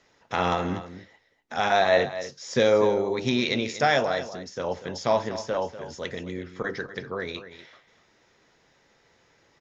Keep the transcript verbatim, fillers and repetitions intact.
Um, uh, so he, and he stylized himself and saw himself as like a new Frederick the Great.